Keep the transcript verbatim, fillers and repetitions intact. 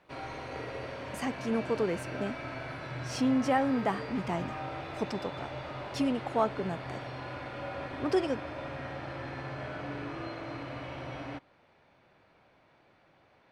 さっきのことですよね。死んじゃうんだみたいなこととか、急に怖くなったり、もうとにかく